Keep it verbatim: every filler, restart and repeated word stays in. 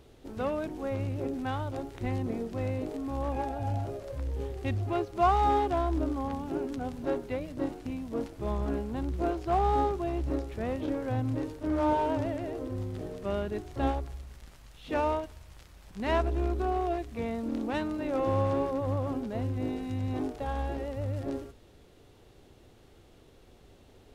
Though it weighed not a penny weight more, it was bought on the morn of the day that he was born, and 'twas always his treasure and his pride. But it stopped short, never to go again, when the old man died.